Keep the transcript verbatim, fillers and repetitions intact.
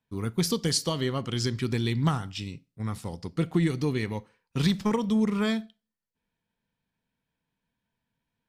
Questo testo aveva per esempio delle immagini, una foto, per cui io dovevo riprodurre